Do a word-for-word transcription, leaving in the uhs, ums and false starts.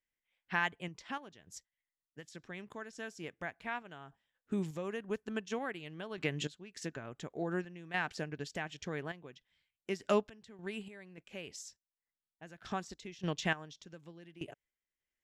had intelligence that Supreme Court Associate Brett Kavanaugh, who voted with the majority in Milligan just weeks ago to order the new maps under the statutory language, is open to rehearing the case as a constitutional challenge to the validity of